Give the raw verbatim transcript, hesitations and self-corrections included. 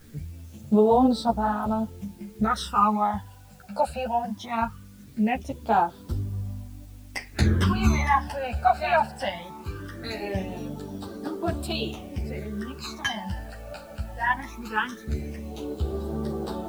Bewoners ophalen, naschouwen, koffierondje, nette kar. Goedemiddag, koffie of thee? Uh, doe wat thee, niks erin. Daar is bedankt.